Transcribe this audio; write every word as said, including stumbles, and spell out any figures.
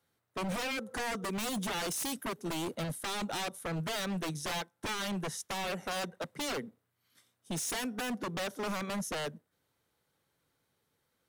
Then Herod called the Magi secretly and found out from them the exact time the star had appeared. He sent them to Bethlehem and said,